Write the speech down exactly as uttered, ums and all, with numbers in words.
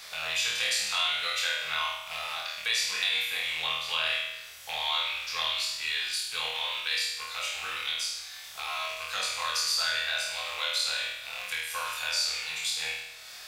Uh, you should take some time and go check them out. Uh, basically anything you want to play on drums is built on the basic percussion rudiments. Uh, Percussive Art Society has them on their website. Uh, Vic Firth has some interesting